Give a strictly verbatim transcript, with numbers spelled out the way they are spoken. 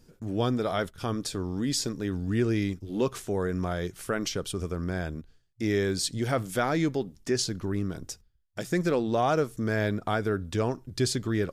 one that I've come to recently really look for in my friendships with other men is you have valuable disagreement. I think that a lot of men either don't disagree at